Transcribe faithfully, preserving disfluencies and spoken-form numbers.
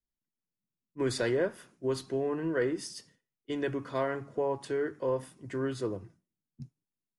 Moussaieff was born and raised in the Bukharan quarter of Jerusalem.